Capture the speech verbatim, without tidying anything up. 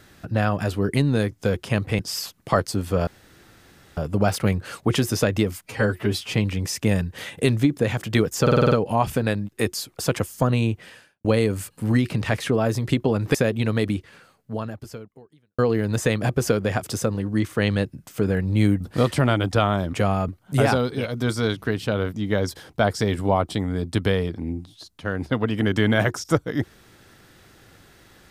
now as we're in the, the campaign parts of uh, uh, The West Wing, which is this idea of characters changing skin. In Veep, they have to do it so, so often, and it's such a funny way of recontextualizing people. And they said, you know, maybe one episode or even earlier in the same episode, they have to suddenly reframe it for their new They'll turn on a dime. job. Yeah. So, yeah. There's a great shot of you guys backstage watching the debate and just turn, what are you going to do next?